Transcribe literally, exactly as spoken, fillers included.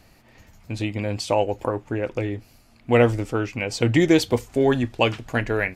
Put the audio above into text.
And so you can install appropriately whatever the version is. So do this before you plug the printer in.